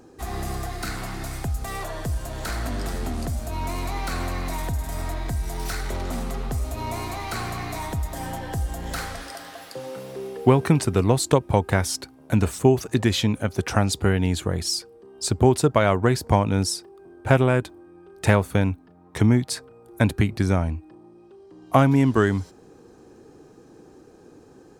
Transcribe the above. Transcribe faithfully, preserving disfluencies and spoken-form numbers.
Welcome to the Lost Stop podcast and the fourth edition of the Trans-Pyrenees race, supported by our race partners Pedaled, Tailfin, Komoot and Peak Design. I'm Ian Broom.